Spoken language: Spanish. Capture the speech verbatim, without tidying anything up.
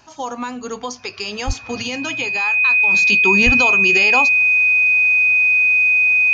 Forman grupos pequeños, pudiendo llegar a constituir dormideros